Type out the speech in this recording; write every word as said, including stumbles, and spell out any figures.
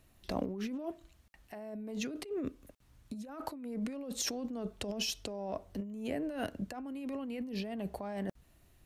tamo uživo. E, međutim, jako mi je bilo čudno to što nijedna, tamo nije bilo nijedne žene koja je